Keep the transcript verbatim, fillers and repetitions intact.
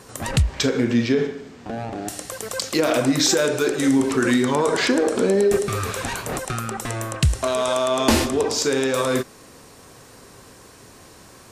Techno D J. Yeah, and he said that you were pretty hot shit, mate. Um, what say I...